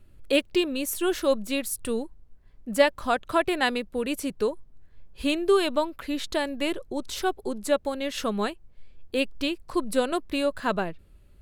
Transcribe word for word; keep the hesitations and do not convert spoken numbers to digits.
একটি মিশ্র সবজির স্টু, যা খটখটে নামে পরিচিত, হিন্দু এবং খ্রিস্টানদের উৎসব উদযাপনের সময় একটি খুব জনপ্রিয় খাবার।